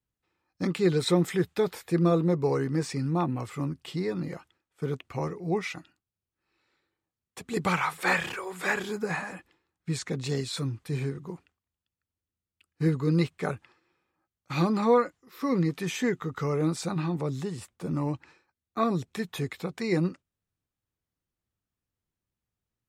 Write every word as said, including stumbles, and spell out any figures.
En kille som flyttat till Malmöborg med sin mamma från Kenya för ett par år sedan. Det blir bara värre och värre det här, viskar Jason till Hugo. Hugo nickar. Han har sjungit i kyrkokören sedan han var liten och alltid tyckt att det är en...